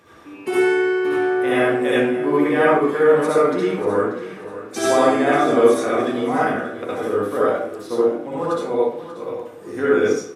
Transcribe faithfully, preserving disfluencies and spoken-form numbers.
And, and moving down with the notes out of D chord, sliding down the notes out of the E minor, a third fret. So one more time, well, here it is.